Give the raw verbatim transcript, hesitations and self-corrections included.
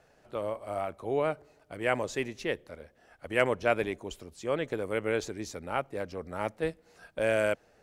Alcoa abbiamo sedici ettari, abbiamo già delle costruzioni che dovrebbero essere risanate, aggiornate. Eh,